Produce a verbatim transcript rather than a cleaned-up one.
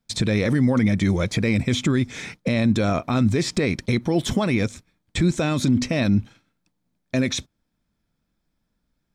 Today, every morning I do uh, Today in History. And uh, on this date, April twentieth, two thousand ten, an exp-